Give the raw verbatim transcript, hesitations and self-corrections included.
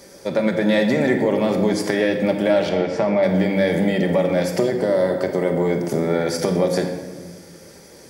Но там это не один рекорд, у нас будет стоять на пляже самая длинная в мире барная стойка, которая будет сто двадцать